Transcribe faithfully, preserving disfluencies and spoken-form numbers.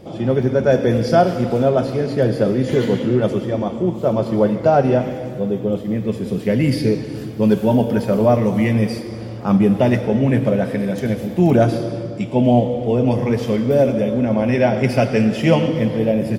sino que se trata de pensar y poner la ciencia al servicio de construir una sociedad más justa, más igualitaria, donde el conocimiento se socialice, donde podamos preservar los bienes ambientales comunes para las generaciones futuras y cómo podemos resolver de alguna manera esa tensión entre la necesidad